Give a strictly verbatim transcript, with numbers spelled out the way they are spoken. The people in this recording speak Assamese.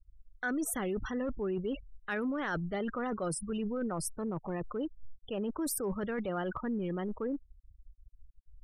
আমি চাৰিওফালৰ পৰিৱেশ আৰু মই আপডাল কৰা গছপুলিবোৰ নষ্ট নকৰাকৈ কেনেকৈ চৌহদৰ দেৱালখন নিৰ্মাণ কৰিম?